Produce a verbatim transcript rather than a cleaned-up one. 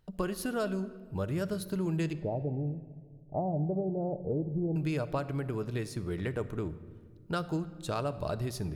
పరిసరాలు మర్యాదస్తులు ఉండేది కాదని ఆ అందమైన ఎయిర్బిఎన్బి అపార్ట్మెంట్ వదిలేసి వెళ్ళేటప్పుడు నాకు చాలా బాధేసింది.